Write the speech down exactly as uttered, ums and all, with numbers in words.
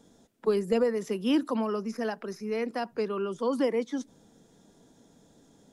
pues debe de seguir, como lo dice la presidenta, pero los dos derechos